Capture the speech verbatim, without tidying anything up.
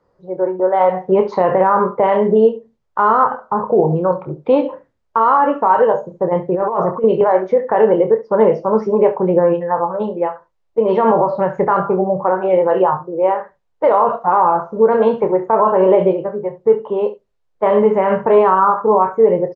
genitori violenti, eccetera, tendi a, alcuni, non tutti, a rifare la stessa identica cosa, quindi ti vai a ricercare delle persone che sono simili a quelli che avevi nella tua famiglia. Quindi diciamo possono essere tante comunque alla fine le variabili, eh. Però sta sicuramente questa cosa che lei deve capire perché tende sempre a trovarsi delle persone